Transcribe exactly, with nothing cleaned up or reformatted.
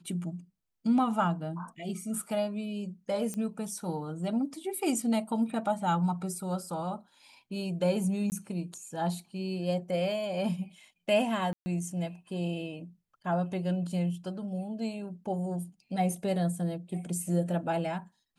Tipo, uma vaga. Aí se inscreve dez mil pessoas. É muito difícil, né? Como que vai passar uma pessoa só e dez mil inscritos? Acho que é até, até errado isso, né? Porque acaba pegando dinheiro de todo mundo e o povo na esperança, né? Porque precisa trabalhar.